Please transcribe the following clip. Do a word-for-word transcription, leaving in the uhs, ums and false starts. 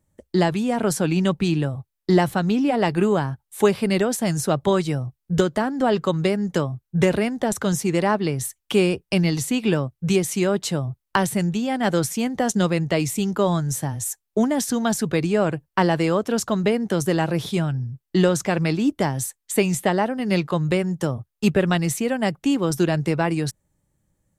La vía Rosolino Pilo. La familia Lagrua fue generosa en su apoyo, dotando al convento de rentas considerables que, en el siglo dieciocho, ascendían a doscientas noventa y cinco onzas, una suma superior a la de otros conventos de la región. Los carmelitas se instalaron en el convento y permanecieron activos durante varios años.